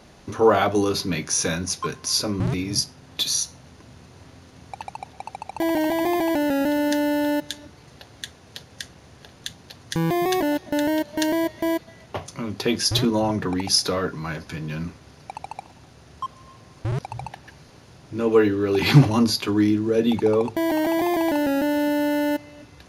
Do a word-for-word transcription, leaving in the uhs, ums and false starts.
parabolas make sense, but some of these just... It takes too long to restart, in my opinion. Nobody really wants to read Ready Go.